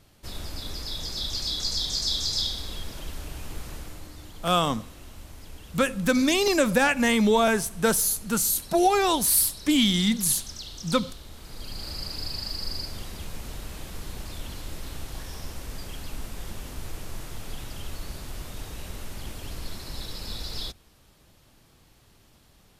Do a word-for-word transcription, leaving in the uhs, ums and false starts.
Um, but the meaning of that name was the, the spoil speeds the